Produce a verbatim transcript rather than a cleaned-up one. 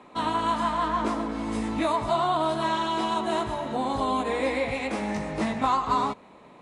You're all I've ever wanted, and my